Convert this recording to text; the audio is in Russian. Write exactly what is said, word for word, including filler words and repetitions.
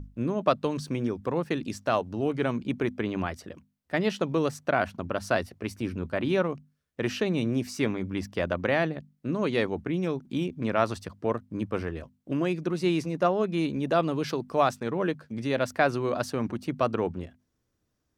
но потом сменил профиль и стал блогером и предпринимателем. Конечно, было страшно бросать престижную карьеру, решение не все мои близкие одобряли, но я его принял и ни разу с тех пор не пожалел. У моих друзей из нетологии недавно вышел классный ролик, где я рассказываю о своем пути подробнее.